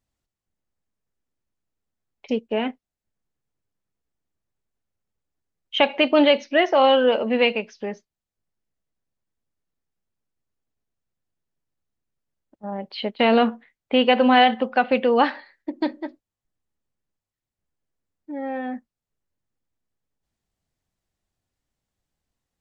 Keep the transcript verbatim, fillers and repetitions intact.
ठीक है। शक्तिपुंज एक्सप्रेस और विवेक एक्सप्रेस। अच्छा चलो। ठीक है, तुम्हारा तुक्का फिट हुआ। हाँ,